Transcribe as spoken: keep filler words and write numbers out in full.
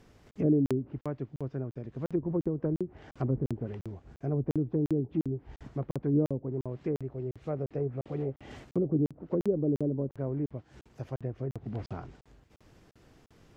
yani ni kipato kubwa sana utalii. Kipato kikubwa cha utalii ambacho mtu anajua. Na utalii uchangia nchini mapato yao kwenye mahoteli, kwenye hifadhi taifa, kwenye kwenye kwa njia mbalimbali ambayo tutakaulipa, safari ya faida kubwa sana.